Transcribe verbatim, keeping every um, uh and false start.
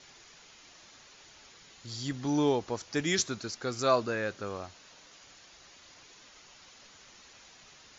Ебло, повтори, что ты сказал до этого.